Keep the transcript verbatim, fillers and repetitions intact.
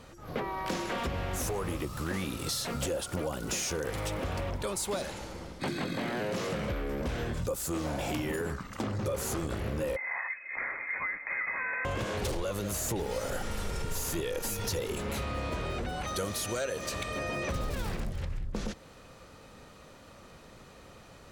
forty degrees, just one shirt. Don't sweat it. Buffoon here, buffoon there. eleventh floor, fifth take. Don't sweat it.